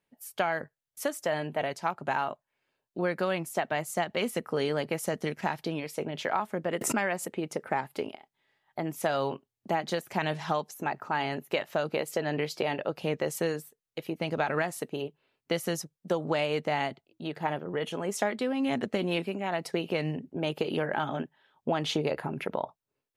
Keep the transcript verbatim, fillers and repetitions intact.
STAR system that I talk about, we're going step by step, basically, like I said, through crafting your signature offer, but it's my recipe to crafting it. And so that just kind of helps my clients get focused and understand, okay, this is, if you think about a recipe, this is the way that you kind of originally start doing it, but then you can kind of tweak and make it your own once you get comfortable.